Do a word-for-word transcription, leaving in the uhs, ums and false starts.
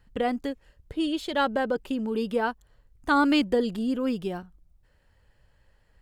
परैंत्त फ्ही शराबै बक्खी मुड़ी गेआ तां में दलगीर होई गेआ।